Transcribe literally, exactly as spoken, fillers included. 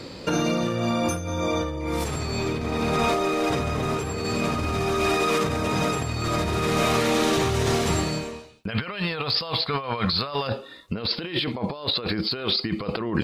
На перроне Ярославского вокзала навстречу попался офицерский патруль.